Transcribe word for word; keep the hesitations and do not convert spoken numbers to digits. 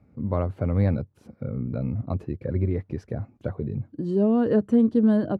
bara fenomenet, den antika eller grekiska tragedin? Ja, jag tänker mig att